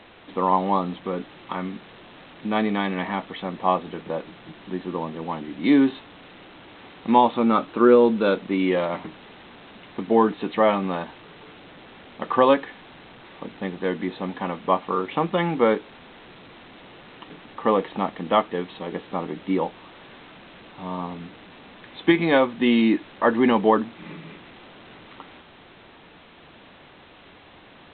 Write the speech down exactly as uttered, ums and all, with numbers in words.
the wrong ones, but I'm ninety-nine point five percent positive that these are the ones I wanted you to use. I'm also not thrilled that the uh, the board sits right on the acrylic. I'd think that there would be some kind of buffer or something, but acrylic's not conductive, so I guess it's not a big deal. Um, speaking of the Arduino board,